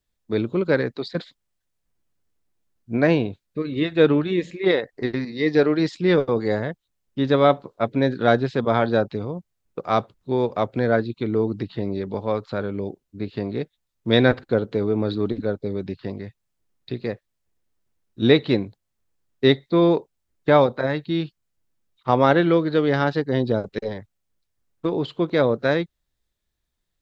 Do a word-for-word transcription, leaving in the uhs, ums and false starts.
बिल्कुल करे तो सिर्फ, नहीं तो ये जरूरी इसलिए, ये जरूरी इसलिए हो गया है कि जब आप अपने राज्य से बाहर जाते हो तो आपको अपने राज्य के लोग दिखेंगे, बहुत सारे लोग दिखेंगे, मेहनत करते हुए, मजदूरी करते हुए दिखेंगे। ठीक है। लेकिन एक तो क्या होता है कि हमारे लोग जब यहाँ से कहीं जाते हैं तो उसको क्या होता है,